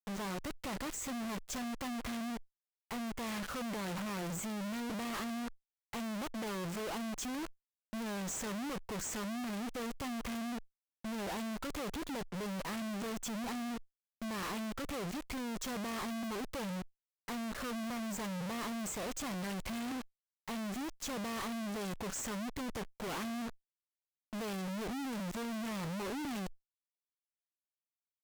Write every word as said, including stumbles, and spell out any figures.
vào tất cả các sinh hoạt trong tăng thân. Anh ta không đòi hỏi gì nơi ba anh. Anh bắt đầu với anh trước, nhờ sống một cuộc sống mới với tăng thân, nhờ anh có thể thiết lập bình an với chính anh, mà anh có thể viết thư cho ba anh mỗi tuần. Anh không mong rằng ba anh sẽ trả lời theo. Anh viết cho ba anh về cuộc sống tu tập của anh, về những niềm vui nhỏ mỗi ngày.